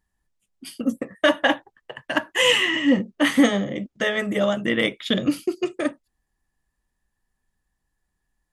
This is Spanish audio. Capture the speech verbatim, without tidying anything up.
Te vendía One Direction.